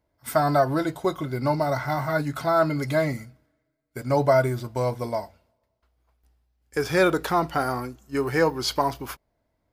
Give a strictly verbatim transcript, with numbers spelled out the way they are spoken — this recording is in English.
I found out really quickly that no matter how high you climb in the game, that nobody is above the law. As head of the compound, you're held responsible for